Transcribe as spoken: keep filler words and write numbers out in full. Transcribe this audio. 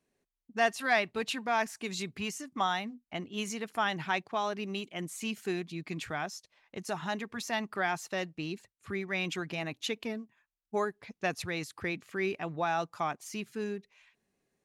That's right. ButcherBox gives you peace of mind and easy to find high quality meat and seafood you can trust. It's one hundred percent grass-fed beef, free-range organic chicken, pork that's raised crate-free, and wild-caught seafood.